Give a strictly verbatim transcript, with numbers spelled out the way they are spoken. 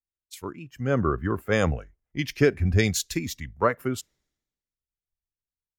It's for each member of your family. Each kit contains tasty breakfast,